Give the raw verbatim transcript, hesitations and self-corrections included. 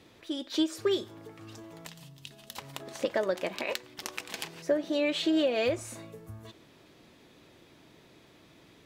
Peachy Sweet. Let's take a look at her. So here she is.